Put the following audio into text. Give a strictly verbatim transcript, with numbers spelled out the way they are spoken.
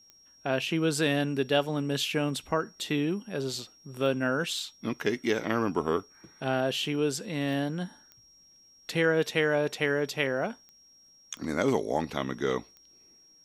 Uh, she was in The Devil and Miss Jones Part two as the nurse. Okay, yeah, I remember her. Uh, she was in Terra, Terra, Terra, Terra. I mean, that was a long time ago.